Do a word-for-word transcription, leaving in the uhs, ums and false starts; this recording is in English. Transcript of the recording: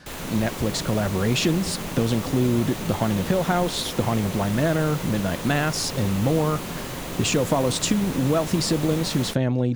Netflix collaborations. Those include The Haunting of Hill House, The Haunting of Bly Manor, Midnight Mass, and more. The show follows two wealthy siblings whose family